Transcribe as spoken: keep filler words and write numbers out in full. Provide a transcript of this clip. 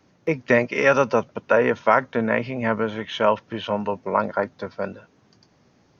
Ik denk eerder dat partijen vaak de neiging hebben zichzelf bijzonder belangrijk te vinden.